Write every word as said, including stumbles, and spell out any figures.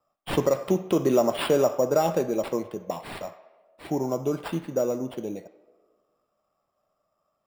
soprattutto della mascella quadrata e della fronte bassa. Furono addolciti dalla luce delle candele.